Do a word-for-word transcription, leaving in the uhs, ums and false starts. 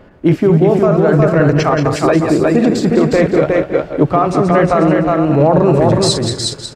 If you go for different chapters like physics, if you take, you concentrate on modern physics.